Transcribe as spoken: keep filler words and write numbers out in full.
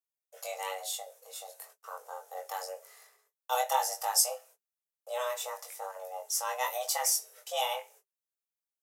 do that, it should, it should pop up, but it doesn't. Oh, it does, it does, see? You don't actually have to fill any of it. So I got H S P A,